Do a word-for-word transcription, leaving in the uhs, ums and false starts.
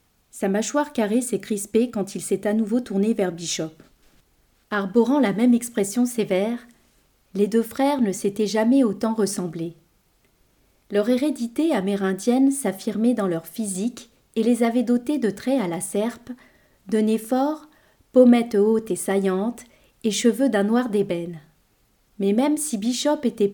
Sa mâchoire carrée s'est crispée quand il s'est à nouveau tourné vers Bishop. Arborant la même expression sévère, les deux frères ne s'étaient jamais autant ressemblés. Leur hérédité amérindienne s'affirmait dans leur physique et les avait dotés de traits à la serpe, de nez fort, pommettes hautes et saillantes et cheveux d'un noir d'ébène. Mais même si Bishop était